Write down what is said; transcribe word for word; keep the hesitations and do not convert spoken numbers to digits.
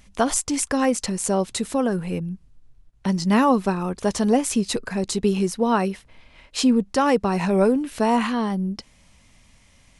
thus disguised herself to follow him, and now avowed that unless he took her to be his wife, she would die by her own fair hand.